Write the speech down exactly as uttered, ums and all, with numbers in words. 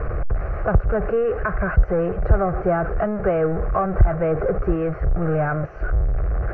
datblygu ac ati traddodiad yn byw ond hefyd y dydd Williams.